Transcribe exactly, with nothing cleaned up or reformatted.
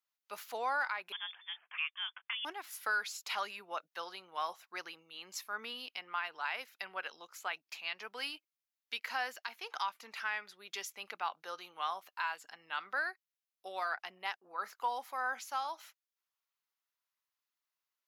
Before I get, I want to first tell you what building wealth really means for me in my life and what it looks like tangibly, because I think oftentimes we just think about building wealth as a number or a net worth goal for ourselves.